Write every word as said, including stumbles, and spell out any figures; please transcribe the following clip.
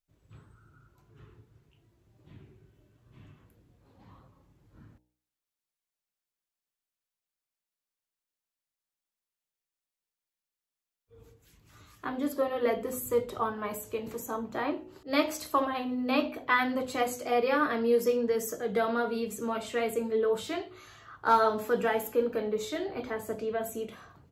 I'm just going to let this sit on my skin for some time. Next, for my neck and the chest area, I'm using this Dermaweave's moisturizing lotion um, for dry skin condition. It has sativa seed